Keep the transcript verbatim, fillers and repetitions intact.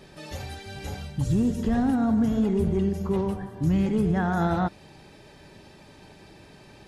ये क्या मेरे दिल को मेरे यार